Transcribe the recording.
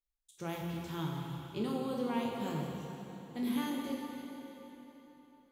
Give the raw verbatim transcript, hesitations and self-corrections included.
Strike it high in all the right colors and hand it